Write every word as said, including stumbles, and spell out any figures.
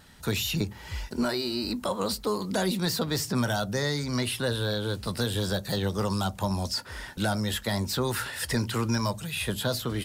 kości. No i, i po prostu daliśmy sobie z tym radę i myślę, że, że to też jest jakaś ogromna pomoc dla mieszkańców w tym trudnym okresie czasu.